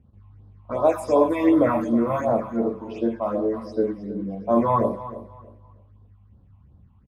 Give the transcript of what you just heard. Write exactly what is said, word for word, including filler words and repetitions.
فقط صاحب این مجموعه حرفی رو پشت فرمون سر می‌دونم. تمام.